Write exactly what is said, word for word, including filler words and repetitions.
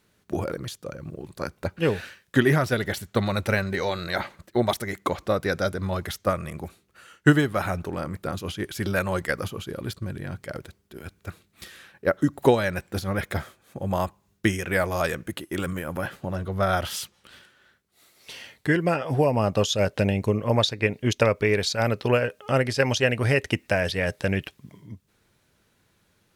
puhelimista ja muuta. Että kyllä ihan selkeästi tuommoinen trendi on ja omastakin kohtaa tietää, että emme oikeastaan niin kuin hyvin vähän tulee mitään sosia- silleen oikeata sosiaalista mediaa käytettyä. Että, ja y- koen, että se on ehkä omaa piiriä laajempikin ilmiö vai olenko väärässä? Kyllä mä huomaan tuossa, että niin kuin omassakin ystäväpiirissä aina tulee ainakin semmoisia niin kuin hetkittäisiä, että nyt